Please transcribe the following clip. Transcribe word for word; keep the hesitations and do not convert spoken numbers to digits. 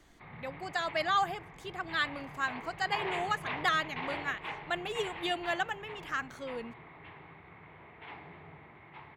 เดี๋ยวกูจะเอาไปเล่าให้ที่ทำงานมึงฟังเขาจะได้รู้ว่าสันดานอย่างมึงอ่ะมันไม่ยืมยืมเงินแล้วมันไม่มีทางคืน